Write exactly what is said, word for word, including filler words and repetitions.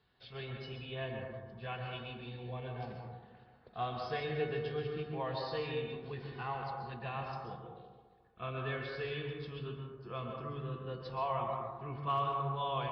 especially in T B N, John Hagee being one of them, um, saying that the Jewish people are saved without the gospel. Um, that they're saved to the, um, through the, the Torah, through following the law.